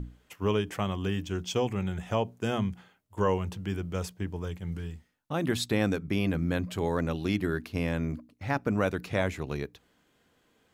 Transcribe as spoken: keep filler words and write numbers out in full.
really trying to lead your children and help them grow and to be the best people they can be. I understand that being a mentor and a leader can happen rather casually. At